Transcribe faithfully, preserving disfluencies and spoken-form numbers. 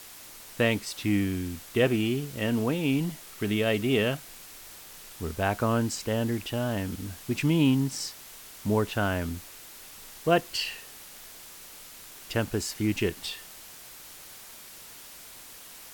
Thanks to Debbie and Wayne for the idea. We're back on standard time, which means more time. But Tempus fugit.